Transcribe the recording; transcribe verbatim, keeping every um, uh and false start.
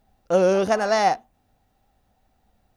เออแค่นั้นแหละ